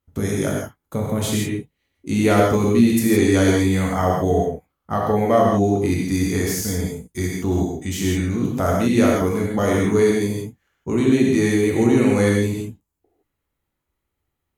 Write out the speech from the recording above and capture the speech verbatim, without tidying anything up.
pé kankan ṣe. Ìyàtọ̀ bíi ti ẹ̀yà ènìyàn, àwọ̀, akọnbábo, èdè, ẹ̀sìn, ètò, ìṣèlú tàbí ìyàtọ̀ nípa ìlú ẹni, orílẹ̀-èdè ẹni, orírun ẹni.